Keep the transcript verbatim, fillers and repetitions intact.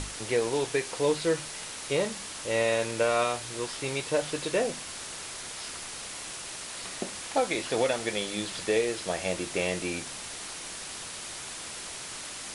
get a little bit closer in, and uh, you'll see me test it today. Okay, so what I'm going to use today is my handy dandy